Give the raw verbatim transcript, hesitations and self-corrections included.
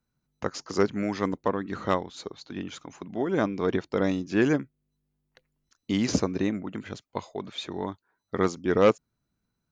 Так сказать, мы уже на пороге хаоса в студенческом футболе, а на дворе вторая неделя. И с Андреем будем сейчас по ходу всего разбираться.